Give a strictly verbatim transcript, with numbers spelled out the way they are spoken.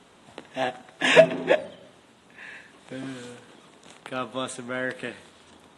God bless America.